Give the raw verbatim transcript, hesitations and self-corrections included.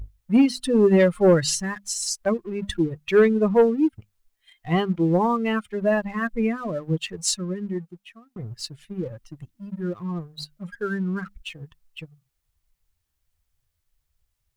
These two, therefore, sat stoutly to it during the whole evening, and long after that happy hour which had surrendered the charming Sophia to the eager arms of her enraptured John.